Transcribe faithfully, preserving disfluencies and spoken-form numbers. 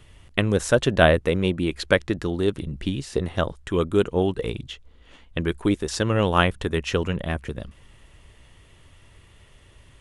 and with such a diet they may be expected to live in peace and health to a good old age, and bequeath a similar life to their children after them.